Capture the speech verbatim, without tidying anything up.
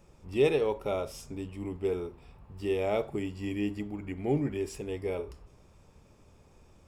jeere Okas nde Diourbel jeeya koye jeereji ɓurɗi mawnude e Sénégal.